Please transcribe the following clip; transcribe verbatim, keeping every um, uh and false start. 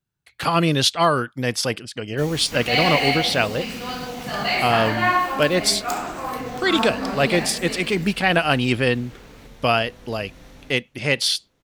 communist art, and it's like it's like you're over, like I don't want to oversell it, um, but it's pretty good. Like it's it's it can be kind of uneven, but like it hits